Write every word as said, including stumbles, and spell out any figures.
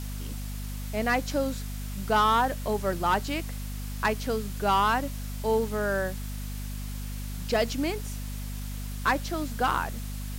And I chose God over logic. I chose God over judgment. I chose God.